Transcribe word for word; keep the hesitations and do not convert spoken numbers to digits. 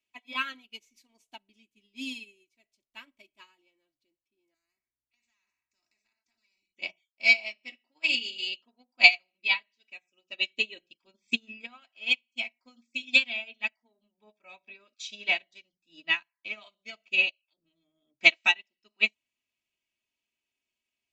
italiani che si sono stabiliti lì, cioè c'è tanta Italia in Argentina. Eh. Esatto, esattamente. Eh, per cui comunque è un viaggio che assolutamente io ti consiglio e ti consiglierei la combo proprio Cile-Argentina. È ovvio che mh, per fare tutto questo